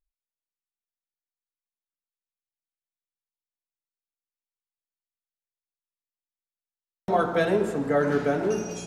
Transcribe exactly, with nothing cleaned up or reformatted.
Mark Benning from Gardner Bender.